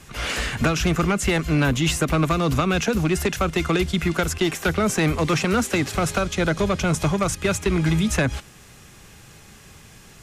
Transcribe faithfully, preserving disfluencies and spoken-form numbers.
Dalsze informacje. Na dziś zaplanowano dwa mecze dwudziestej czwartej kolejki piłkarskiej Ekstraklasy. Od osiemnastej trwa starcie Rakowa Częstochowa z Piastem Gliwice.